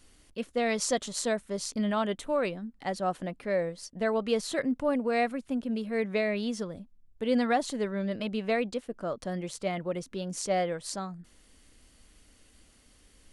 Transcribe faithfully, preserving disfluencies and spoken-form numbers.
If there is such a surface in an auditorium, as often occurs, there will be a certain point where everything can be heard very easily, but in the rest of the room it may be very difficult to understand what is being said or sung.